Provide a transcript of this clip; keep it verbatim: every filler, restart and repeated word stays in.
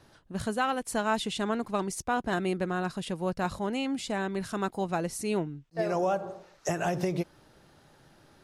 וחזר על הצהרה ששמענו כבר מספר פעמים במהלך השבועות האחרונים שהמלחמה קרובה לסיום. You know what? And I think